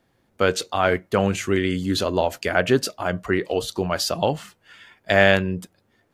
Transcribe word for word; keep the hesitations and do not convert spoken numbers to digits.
but I don't really use a lot of gadgets. I'm pretty old school myself. And